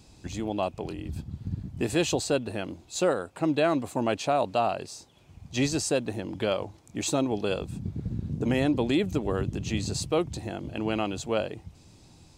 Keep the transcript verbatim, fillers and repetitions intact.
you will not believe." The official said to him, "Sir, come down before my child dies." Jesus said to him, "Go, your son will live." The man believed the word that Jesus spoke to him and went on his way.